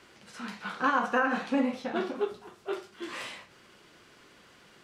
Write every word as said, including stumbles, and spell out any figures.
Förstår jag bara. Ah, där, men jag kan.